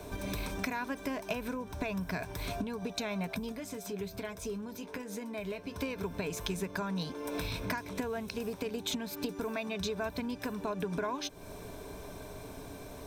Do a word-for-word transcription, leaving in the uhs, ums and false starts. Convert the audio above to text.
Кравата Европенка. Необичайна книга с илюстрация и музика за нелепите европейски закони. Как талантливите личности променят живота ни към по-добро.